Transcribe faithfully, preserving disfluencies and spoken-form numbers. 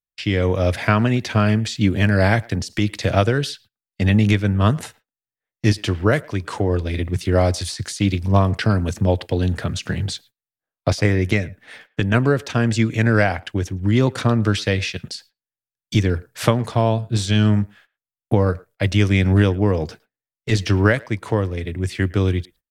ratio of how many times you interact and speak to others in any given month is directly correlated with your odds of succeeding long-term with multiple income streams. I'll say it again. The number of times you interact with real conversations, either phone call, Zoom, or ideally in real world, is directly correlated with your ability